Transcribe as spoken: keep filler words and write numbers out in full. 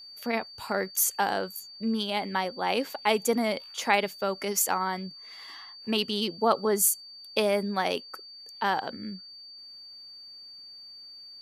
parts of me and my life. I didn't try to focus on maybe what was in like um